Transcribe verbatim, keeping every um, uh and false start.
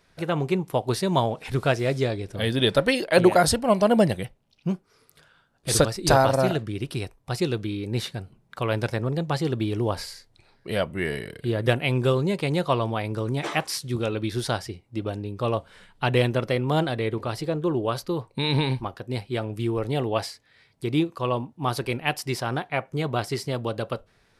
Kita mungkin fokusnya mau edukasi aja gitu. Nah, itu dia. Tapi edukasi iya. penontonnya banyak ya? Hmm? Edukasi Secara... ya pasti lebih dikit, pasti lebih niche kan. Kalau entertainment kan pasti lebih luas. Iya, iya, iya. Iya, dan angle-nya kayaknya kalau mau angle-nya ads juga lebih susah sih dibanding kalau ada entertainment, ada edukasi kan tuh luas tuh mm-hmm. marketnya, yang viewernya luas. Jadi kalau masukin ads di sana, app-nya basisnya buat dapat